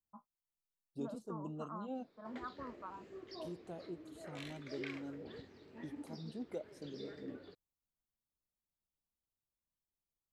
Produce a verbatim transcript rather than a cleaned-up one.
Iya Jadi itu, heeh. sebenarnya Istilahnya aku lupa lagi. kita itu sama dengan ikan juga sebenarnya.